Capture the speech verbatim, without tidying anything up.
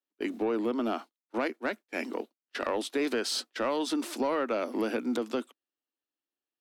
Big Boy Limina, Right Rectangle, Charles Davis, Charles in Florida, Legend of the